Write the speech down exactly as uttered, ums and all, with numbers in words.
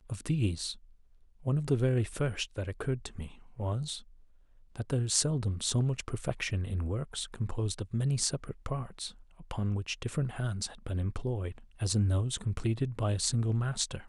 Of these, one of the very first that occurred to me was that there is seldom so much perfection in works composed of many separate parts upon which different hands had been employed as in those completed by a single master.